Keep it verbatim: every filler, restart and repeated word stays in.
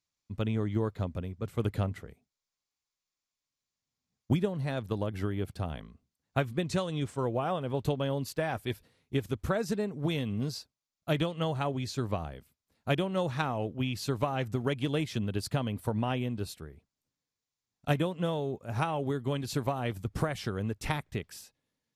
company or your company, but for the country. We don't have the luxury of time. I've been telling you for a while, and I've told my own staff, if if the president wins, I don't know how we survive. I don't know how we survive the regulation that is coming for my industry. I don't know how we're going to survive the pressure and the tactics